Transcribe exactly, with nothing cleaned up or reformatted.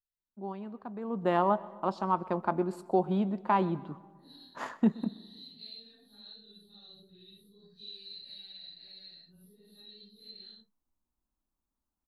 Vergonha do cabelo dela, ela chamava que é um cabelo escorrido e caído. É, é engraçado você falar sobre isso, porque é, é, você percebe a diferença.